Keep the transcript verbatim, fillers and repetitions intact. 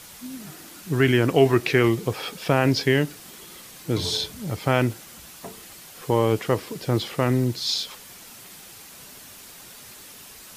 really an overkill of fans here. There's a fan for transference